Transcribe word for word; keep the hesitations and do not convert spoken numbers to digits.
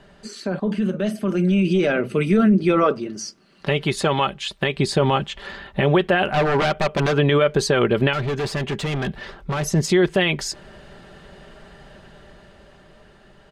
I hope you the best for the new year, for you and your audience. Thank you so much. Thank you so much. And with that, I will wrap up another new episode of Now Hear This Entertainment. My sincere thanks.